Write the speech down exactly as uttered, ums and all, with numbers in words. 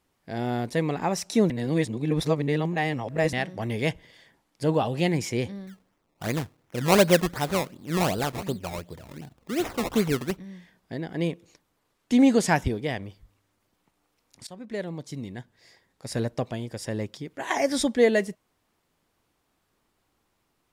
चाहिँ मलाई आवाज के हुने नुस नुकिलो बस लबिने लम्डायन हब्राइस यार भन्यो के जग्गा हो क्या नै से हैन मलाई जति थाहा नहोला कस्तो भएको कुरा होइन हैन अनि तिमीको साथी हो क्या हामी सबै प्लेयरमा म चिन्दिनँ कसैलाई तपाईँ कसैलाई के प्रायः जसो प्लेयरलाई चाहिँ